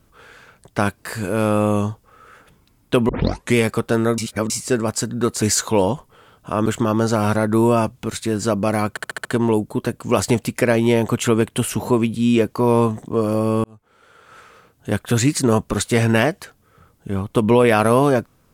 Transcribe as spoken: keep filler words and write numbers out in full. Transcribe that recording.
tak uh, to bylo jako ten rok dva tisíce dvacet docela schlo a my už máme zahradu a prostě za barákem louku, tak vlastně v té krajině jako člověk to sucho vidí jako, uh, jak to říct, no prostě hned, jo, to bylo jaro, jak